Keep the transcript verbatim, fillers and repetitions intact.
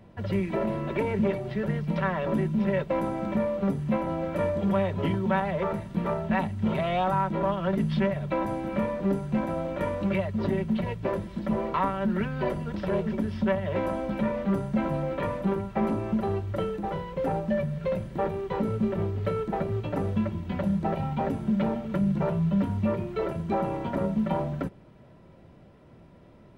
To get hip to this timely tip, when you make that California trip, get your kicks on Route sixty-six.